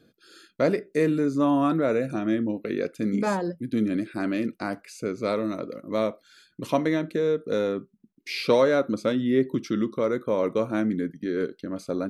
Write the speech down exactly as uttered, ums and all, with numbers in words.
ولی الزاماً برای همه موقعیت نیست. بله. میدونی، یعنی همه این اکسس رو ندارن. و میخوام بگم که شاید مثلا یه کوچولو کار کارگاه همینه دیگه، که مثلا